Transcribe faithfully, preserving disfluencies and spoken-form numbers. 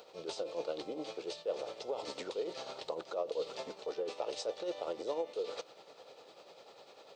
de Saint-Quentin-de-Vignes, que j'espère va pouvoir durer dans le cadre du projet Paris-Saclay, par exemple.